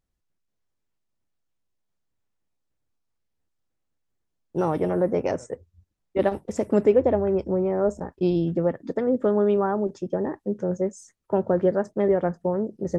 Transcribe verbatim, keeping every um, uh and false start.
No, yo no lo llegué a hacer. Yo era, o sea, como te digo, yo era muy, mi- muy miedosa y yo, era- yo también fui muy mimada, muy chillona, entonces con cualquier ras- medio raspón me